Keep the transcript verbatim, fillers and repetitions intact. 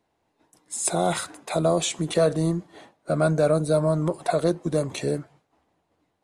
سخت تلاش میکردیم و من در آن زمان معتقد بودم که